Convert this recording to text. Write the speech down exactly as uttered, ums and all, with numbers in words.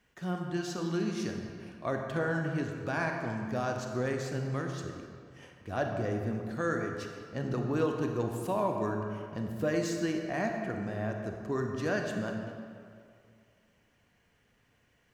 come disillusion or turn his back on God's grace and mercy. God gave him courage and the will to go forward and face the aftermath of poor judgment